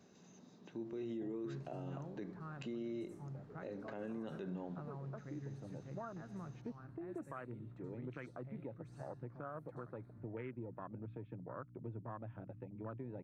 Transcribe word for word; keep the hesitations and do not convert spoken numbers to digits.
Superheroes are the key and currently not the norm. As much fun as the Biden is doing, which I, I do get the politics of, but where it's like the way the Obama administration worked was Obama had a thing. You want to do like